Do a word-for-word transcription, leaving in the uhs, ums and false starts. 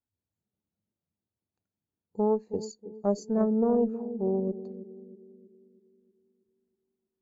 офис основной вход